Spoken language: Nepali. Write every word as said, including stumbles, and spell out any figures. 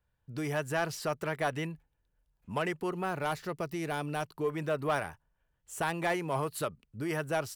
दुई हजार सत्रका दिन मणिपुरमा राष्ट्रपति रामनाथ कोविन्दद्वारा साङ्गाई महोत्सव दुई हजार